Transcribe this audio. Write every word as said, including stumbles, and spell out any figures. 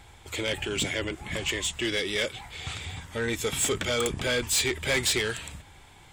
connectors. I haven't had a chance to do that yet. Underneath the foot pad, pads, pegs here.